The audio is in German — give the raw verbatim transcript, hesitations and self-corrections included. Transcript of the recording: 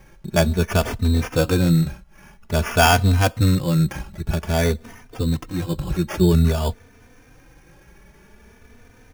Landwirtschaftsministerinnen das Sagen hatten und die Partei somit ihre Position ja auch